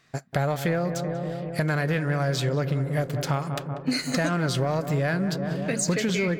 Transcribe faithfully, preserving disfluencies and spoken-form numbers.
Battlefield, and then I didn't realize you're looking at the top down as well at the end, which was really